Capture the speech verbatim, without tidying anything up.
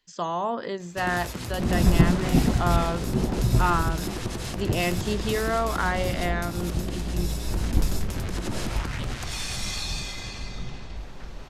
Saul is that the dynamic of um, the anti-hero. I am